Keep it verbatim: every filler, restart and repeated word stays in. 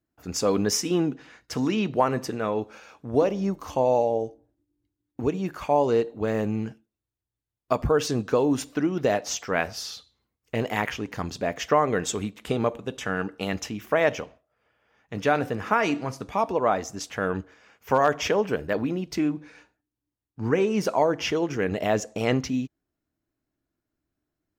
And so Nassim Taleb wanted to know, what do you call, what do you call it when a person goes through that stress and actually comes back stronger? And so he came up with the term anti-fragile. And Jonathan Haidt wants to popularize this term for our children, that we need to raise our children as anti